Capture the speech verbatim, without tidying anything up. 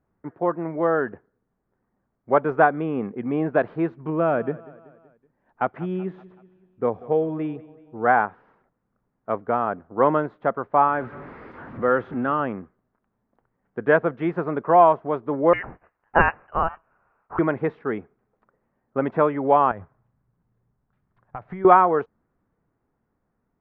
Important word. What does that mean? It means that his blood appeased the holy wrath of God. Romans chapter five, verse nine. The death of Jesus on the cross was the worst of human history. Let me tell you why. A few hours